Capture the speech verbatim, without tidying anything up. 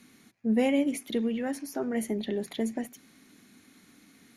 Vere distribuyó a sus hombres entre los tres bastiones.